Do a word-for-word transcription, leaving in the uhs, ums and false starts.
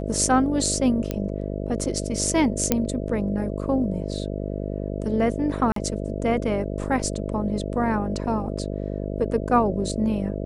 The sun was sinking, but its descent seemed to bring no coolness. The leaden height of the dead air pressed upon his brow and heart, but the goal was near.